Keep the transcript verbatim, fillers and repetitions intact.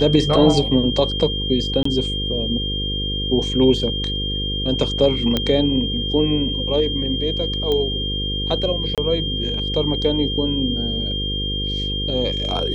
ده بيستنزف من طاقتك ويستنزف وفلوسك. انت اختار مكان يكون قريب من بيتك، او حتى لو مش قريب اختار مكان يكون